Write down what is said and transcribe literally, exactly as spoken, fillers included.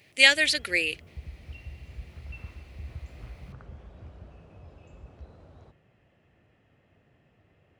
The others agree.